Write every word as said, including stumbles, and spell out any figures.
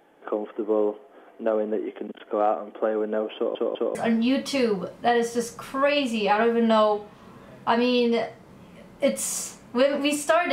comfortable knowing that you can just go out and play with no sort of, sort of, sort of. On YouTube, that is just crazy. I don't even know. I mean, it's when we started.